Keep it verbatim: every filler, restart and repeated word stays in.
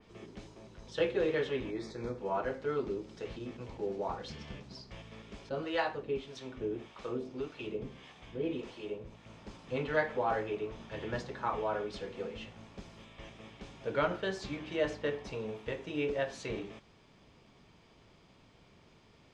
Circulators are used to move water through a loop to heat and cool water systems. Some of the applications include closed-loop heating, radiant heating, indirect water heating, and domestic hot water recirculation. The Grundfos U P S fifteen fifty-eight F C